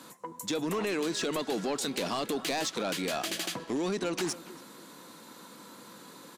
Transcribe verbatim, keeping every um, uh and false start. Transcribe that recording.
जब उन्होंने रोहित शर्मा को वॉटसन के हाथों कैच करा दिया, रोहित अड़तीस